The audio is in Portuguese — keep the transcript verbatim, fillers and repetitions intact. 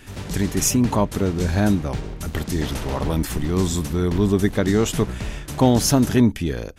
trinta e cinco, ópera de Handel, a partir do Orlando Furioso de Ludovico Ariosto, com Sandrine Pieux.